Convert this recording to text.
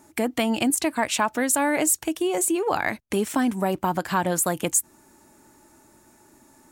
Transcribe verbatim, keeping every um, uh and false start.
Good thing Instacart shoppers are as picky as you are. They find ripe avocados like it's